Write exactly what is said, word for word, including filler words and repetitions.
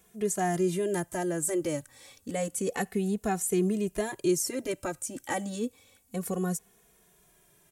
de sa région natale Zender. Il a été accueilli par ses militants et ceux des partis alliés. Information